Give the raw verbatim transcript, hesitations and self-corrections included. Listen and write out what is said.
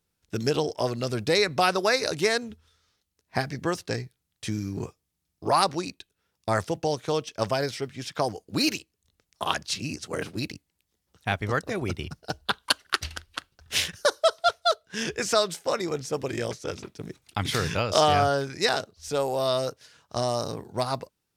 the middle of another day. And by the way, again, happy birthday to Rob Wheat, our football coach. Elvina Strip used to call him Wheaty. Oh, geez, where's Wheaty? Happy birthday, Wheaty. It sounds funny when somebody else says it to me. I'm sure it does. Uh, yeah. yeah. So uh, uh, Rob